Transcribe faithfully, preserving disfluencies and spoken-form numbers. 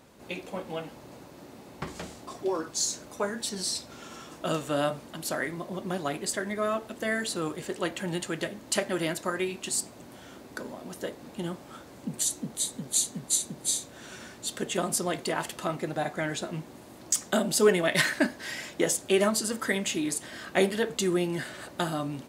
eight point one quarts. Quarts is of, uh, I'm sorry, my light is starting to go out up there, so if it like turns into a techno dance party, just go along with it, you know? Just put you on some like Daft Punk in the background or something. Um, so anyway, yes, eight ounces of cream cheese. I ended up doing um,